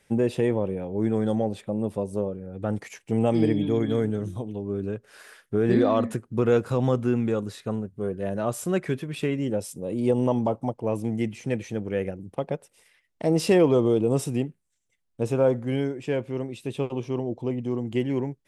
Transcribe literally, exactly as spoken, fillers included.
de şey var ya, oyun oynama alışkanlığı fazla var ya. Ben küçüklüğümden beri video oyunu oynuyorum Hmm. abla böyle. Böyle bir artık bırakamadığım bir alışkanlık böyle. Yani aslında kötü bir şey değil aslında. İyi yanından bakmak lazım diye düşüne düşüne buraya geldim. Fakat yani şey oluyor böyle, nasıl diyeyim? Mesela günü şey yapıyorum, işte çalışıyorum, okula gidiyorum, geliyorum.